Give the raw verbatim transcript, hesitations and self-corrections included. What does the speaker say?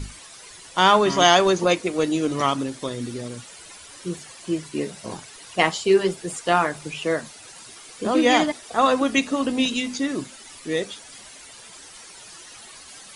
I always like. I always liked it when you and Robin are playing together. He's he's beautiful. Cashew is the star for sure. Did oh yeah. Oh, it would be cool to meet you too, Rich.